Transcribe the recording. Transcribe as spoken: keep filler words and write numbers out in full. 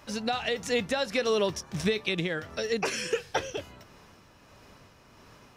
It's not, it's, it does get a little thick in here. It's,